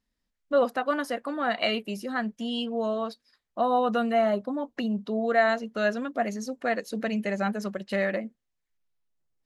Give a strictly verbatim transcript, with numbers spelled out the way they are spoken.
Me gusta conocer como edificios antiguos o donde hay como pinturas y todo eso me parece súper, súper interesante, súper chévere.